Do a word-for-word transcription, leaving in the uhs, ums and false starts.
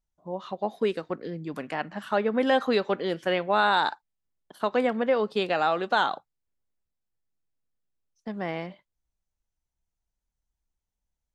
เพราะว่าเขาก็คุยกับคนอื่นอยู่เหมือนกันถ้าเขายังไม่เลิกคุยกับคนอื่นแสดงว่าเขาก็ยังไม่ได้โอเคกับเราหรือเปล่าใช่ไหม